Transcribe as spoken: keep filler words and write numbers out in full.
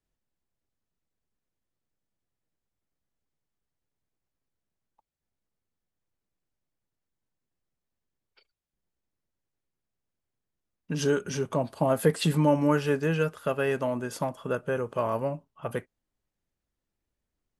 Je, je comprends. Effectivement, moi, j'ai déjà travaillé dans des centres d'appel auparavant avec